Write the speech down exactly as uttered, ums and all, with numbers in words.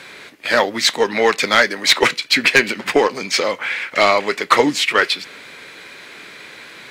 Hell, we scored more tonight than we scored the two games in Portland. So uh, with the cold stretches.